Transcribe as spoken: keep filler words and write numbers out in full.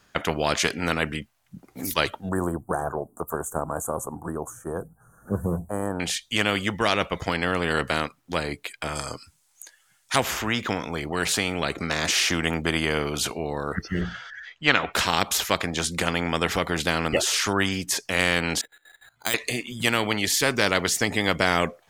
have to watch it, and then I'd be like really rattled the first time I saw some real shit. Mm-hmm. And you know, you brought up a point earlier about like um, how frequently we're seeing like mass shooting videos or mm-hmm. you know, cops fucking just gunning motherfuckers down in yep. the street. And I, you know, when you said that, I was thinking about